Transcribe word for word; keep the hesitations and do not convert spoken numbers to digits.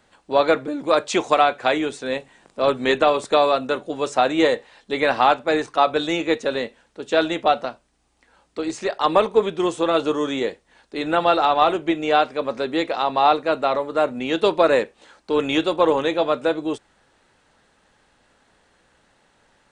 वो अगर बिल्कुल अच्छी खुराक खाई उसने और मैदा उसका अंदर कुव्वत सारी है, लेकिन हाथ पैर इस काबिल नहीं कि चलें, तो चल नहीं पाता। तो इसलिए अमल को भी दुरुस्त होना ज़रूरी है। तो इन्नमल आमालु बिन्नियात का मतलब ये कि अमाल का दारोमदार नीयतों पर है। तो नीयतों पर होने का मतलब है कि